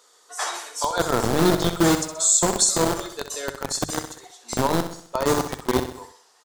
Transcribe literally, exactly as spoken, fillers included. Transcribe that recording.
However, many degrade so slowly that they are considered non-biodegradable.